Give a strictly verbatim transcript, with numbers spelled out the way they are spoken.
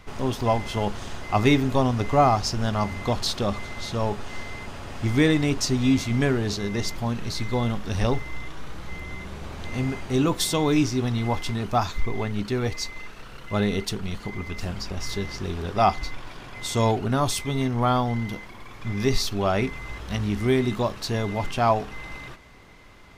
those logs, or I've even gone on the grass and then I've got stuck. So you really need to use your mirrors at this point as you're going up the hill. And it looks so easy when you're watching it back, but when you do it, well, it, it took me a couple of attempts, let's just leave it at that. So we're now swinging round this way, and you've really got to watch out